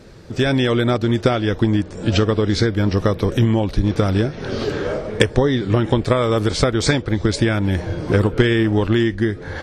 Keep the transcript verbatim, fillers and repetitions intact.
Tanti anni ho allenato in Italia, quindi i giocatori serbi hanno giocato in molti in Italia e poi l'ho incontrato ad avversario sempre in questi anni, europei, World League.